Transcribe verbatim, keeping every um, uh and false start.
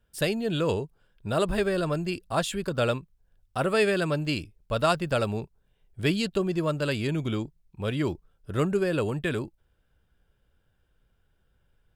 సైన్యంలో నలభై వేల మంది అశ్విక దళం, అరవై వేల మంది పదాతి దళము, వెయ్యి తొమ్మిది వందల ఏనుగులు మరియు రెండు వేల ఒంటెలు.